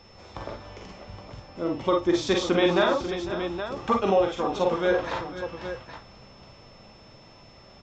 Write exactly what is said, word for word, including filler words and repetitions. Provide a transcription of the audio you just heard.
And plug this system in now. Put the monitor on top of it.